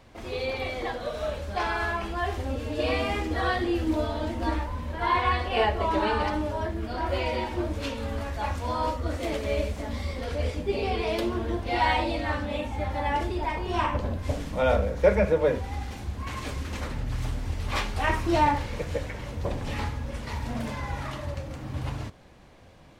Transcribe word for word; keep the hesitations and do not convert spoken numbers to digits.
Estamos pidiendo limosna para que podamos, no queremos vino, tampoco cerveza. Lo que sí queremos es lo que hay en la mesa. Calabacita, tía. Ahora, acérquense pues. Gracias.